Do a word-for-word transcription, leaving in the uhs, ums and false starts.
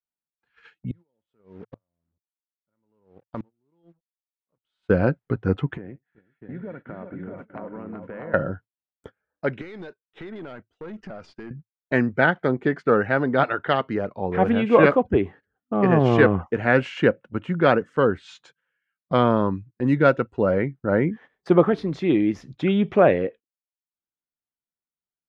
You also, um, I'm a little, I'm a little upset, but that's okay. You got a copy of Outrun the Bear, a game that Katie and I play tested and backed on Kickstarter. Haven't gotten our copy yet. Although haven't you got shipped. a copy? Oh. It has shipped. It has shipped, but you got it first, um, and you got to play, right? So my question to you is: do you play it